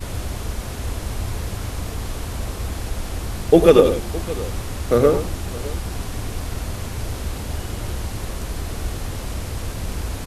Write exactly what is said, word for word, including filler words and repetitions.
O kadar. O kadar. Hı hı.